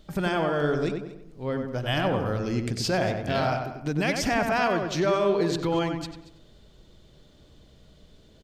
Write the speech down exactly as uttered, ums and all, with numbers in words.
half an hour early, or an hour early, you could say. Uh, the next half hour, Joe is going to